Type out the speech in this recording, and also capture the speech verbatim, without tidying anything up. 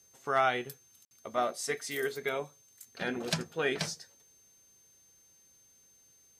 fried about six years ago and was replaced